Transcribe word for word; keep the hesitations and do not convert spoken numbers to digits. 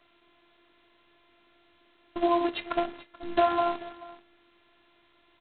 Мамочка, да.